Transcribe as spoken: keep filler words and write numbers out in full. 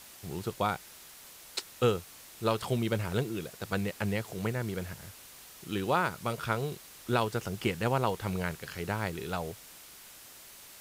ผมรู้สึกว่าเออเราคงมีปัญหาเรื่องอื่นแหละแต่อันเนี้ยอันเนี้ยคงไม่น่ามีปัญหาหรือว่าบางครั้งเราจะสังเกตได้ว่าเราทำงานกับใครได้หรือเรา